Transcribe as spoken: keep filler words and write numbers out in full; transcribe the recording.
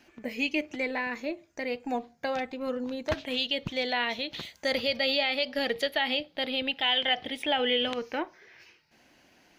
दही घेतलेला आहे, तर एक मोठं वाटी भरून मी इथं दही घेतलेला आहे। तर हे दही आहे घरचंच आहे, तर हे मी काल रात्रीच लावलेलं होतं।